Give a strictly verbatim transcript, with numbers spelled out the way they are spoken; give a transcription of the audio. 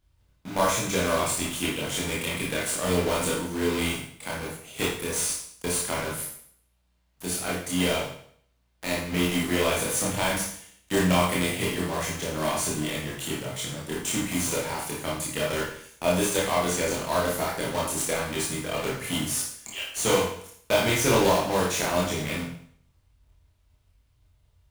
Martian generosity, key abduction, Nick Incodex are the ones that really kind of hit this this kind of this idea and made you realize that sometimes you're not going to hit your Martian generosity and your key abduction. Like, there are two pieces that have to come together. Uh, this deck obviously has an artifact that once it's down, you just need the other piece. So that makes it a lot more challenging. And